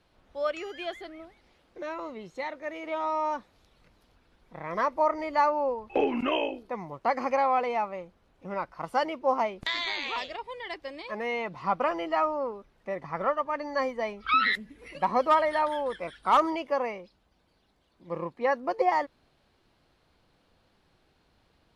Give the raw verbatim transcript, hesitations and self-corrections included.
પોર્યું દેસન નું હું વિચાર કરી રહ્યો રાણાપોર ની લાવું oh no તો મોટા ઘાઘરા વાળી આવે એમના ખર્ચા ની પોહાય ઘાઘરા કોણ નડે તને અને ભાભરા ની લાવું તે ઘાઘરો ટપાડીને નાહી જાય દાહોદ વાળી લાવું તે કામ ની કરે રૂપિયા જ બધે